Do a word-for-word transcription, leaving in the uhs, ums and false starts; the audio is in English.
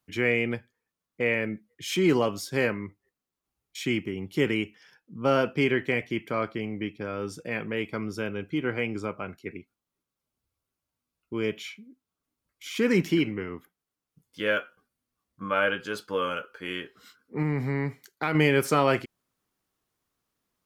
Jane, and she loves him, she being Kitty, but Peter can't keep talking because Aunt May comes in and Peter hangs up on Kitty. Which, shitty teen move. Yep. Might have just blown it, Pete. Mm-hmm. I mean, it's not like